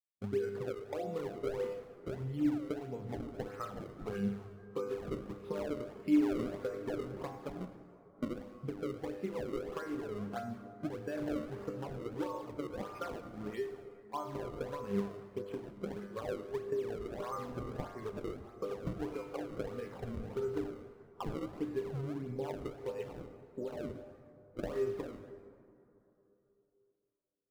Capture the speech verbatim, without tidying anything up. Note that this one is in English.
There can almost be a new form of mental habit, but it's the side of the fear that doesn't happen. Because by people are afraid of them, and you know, they're making some money as well. If they're not selling you, I'm making money, which is the thing, right? It's you know, I'm the happy with it. But people don't also make money. So there's this, I'm going to this new marketplace where players don't